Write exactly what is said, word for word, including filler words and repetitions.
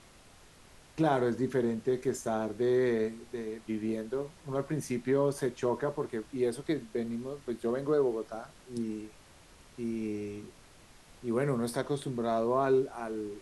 Claro, es diferente que estar de, de viviendo. Uno al principio se choca porque, y eso que venimos, pues yo vengo de Bogotá y, y, y bueno, uno está acostumbrado al, al,